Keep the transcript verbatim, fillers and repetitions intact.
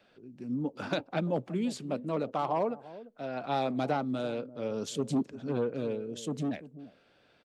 un mot plus, maintenant la parole euh, à Madame euh, Saudinet.